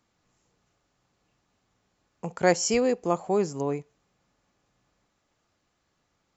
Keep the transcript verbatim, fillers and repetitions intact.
красивый плохой злой